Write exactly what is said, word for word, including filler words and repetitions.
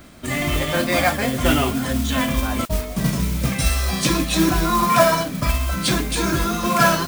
¿Esto tiene café? Esto no. Vale.